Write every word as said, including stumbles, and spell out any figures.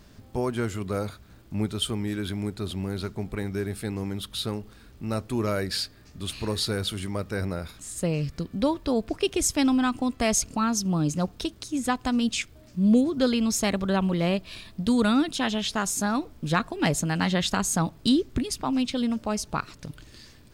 pode ajudar muitas famílias e muitas mães a compreenderem fenômenos que são naturais dos processos de maternar. Certo. Doutor, por que, que esse fenômeno acontece com as mães, né? O que, que exatamente muda ali no cérebro da mulher durante a gestação, já começa, né, na gestação, e principalmente ali no pós-parto?